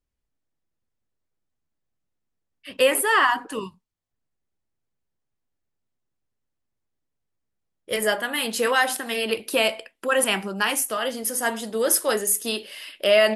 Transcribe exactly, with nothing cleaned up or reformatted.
Exato. Exatamente. Eu acho também ele- que é, por exemplo, na história a gente só sabe de duas coisas, que é